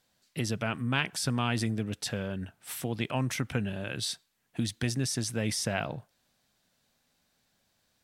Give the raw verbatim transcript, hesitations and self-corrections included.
is about maximizing the return for the entrepreneurs whose businesses they sell